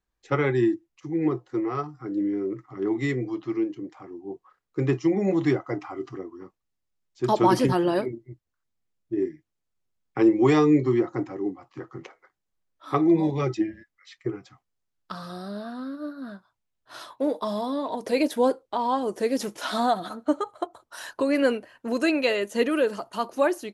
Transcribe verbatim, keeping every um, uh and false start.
차라리 중국 마트나 아니면 아, 여기 무들은 좀 다르고 근데 중국 무도 약간 다르더라고요. 제, 아, 저도 맛이 달라요? 김치는 예 아니 모양도 약간 다르고 맛도 약간 달라요. 한국 어, 무가 제일 맛있긴 하죠. 아, 어, 아, 어, 되게 좋아, 아, 되게 좋다. 거기는 모든 게 재료를 다, 다 구할 수